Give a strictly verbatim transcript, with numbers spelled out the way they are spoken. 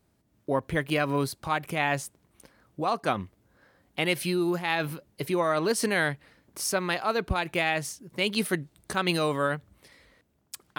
or Pirkei Avos podcast, welcome. And if you have, if you are a listener to some of my other podcasts, thank you for coming over.